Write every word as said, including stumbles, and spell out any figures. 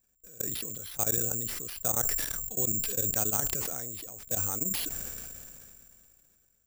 Ich unterscheide da nicht so stark und äh, da lag das eigentlich auf der Hand.